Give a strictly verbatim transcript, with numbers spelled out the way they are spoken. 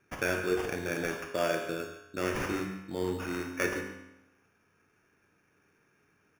established and managed by the Nancy Monge Education